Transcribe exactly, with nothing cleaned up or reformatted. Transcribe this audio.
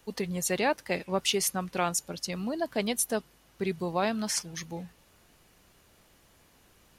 утренней зарядкой в общественном транспорте мы наконец-то прибываем на службу.